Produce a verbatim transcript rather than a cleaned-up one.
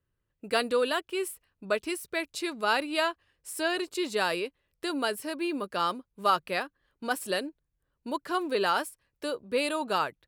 Gondola کِس بٔٹھس پٮ۪ٹھ چھِ واریاہ سٲرٕ چہِ جایہِ تہٕ مذہبی مقام واقعہ، مثلاً مکھم ولاس تہٕ بھیرو گھاٹ۔